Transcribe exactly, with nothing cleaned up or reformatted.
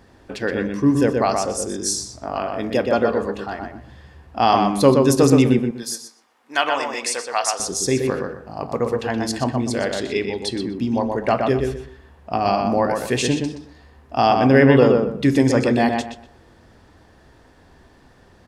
to improve their processes uh, and get better over time. Um, so this doesn't even, this not only makes their processes safer, uh, but over time these companies are actually able to be more productive, uh, more efficient, uh, and they're able to do things like enact